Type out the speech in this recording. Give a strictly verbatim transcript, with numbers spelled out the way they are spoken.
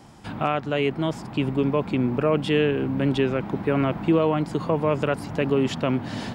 A dla jednostki w Głębokim Brodzie będzie zakupiona piła łańcuchowa z racji tego, iż tam